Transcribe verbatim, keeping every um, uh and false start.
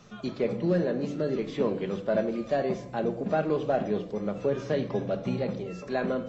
y que actúa en la misma dirección que los paramilitares al ocupar los barrios por la fuerza y combatir a quienes claman